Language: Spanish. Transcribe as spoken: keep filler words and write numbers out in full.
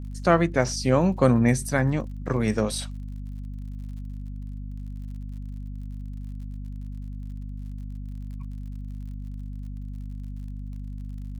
tu habitación con un extraño ruidoso.